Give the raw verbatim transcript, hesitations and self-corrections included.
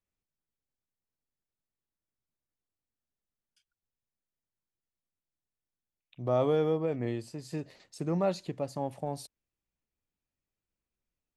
Bah ouais, ouais, ouais, mais c'est c'est- c'est dommage qu'il est passé en France.